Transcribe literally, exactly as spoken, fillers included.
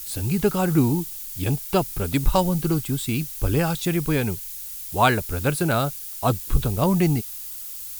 సంగీతకారుడు ఎంత ప్రతిభావంతుడో చూసి భలే ఆశ్చర్యపోయాను. వాళ్ళ ప్రదర్శన అద్భుతంగా ఉండింది.